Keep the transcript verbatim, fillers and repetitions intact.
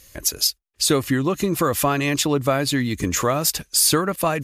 So if you're looking for a financial advisor you can trust, certified